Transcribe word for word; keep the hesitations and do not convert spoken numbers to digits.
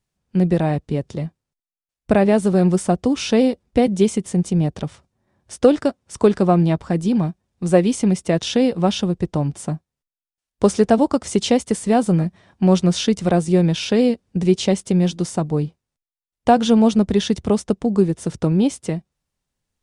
набирая петли. Провязываем высоту шеи пять-десять сантиметров. Столько, сколько вам необходимо, в зависимости от шеи вашего питомца. После того, как все части связаны, можно сшить в разъеме шеи две части между собой. Также можно пришить просто пуговицы в том месте,